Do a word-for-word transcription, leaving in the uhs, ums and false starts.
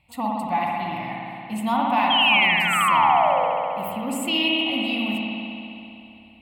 talked about here is not about calling to sell. If you're seeing a ewe with